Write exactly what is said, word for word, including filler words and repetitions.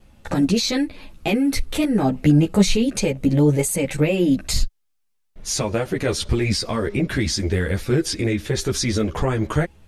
condition and cannot be negotiated below the set rate. South Africa's police are increasing their efforts in a festive season crime crack